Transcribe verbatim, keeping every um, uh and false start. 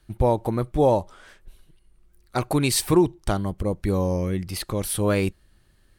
un po' come può. Alcuni sfruttano proprio il discorso hate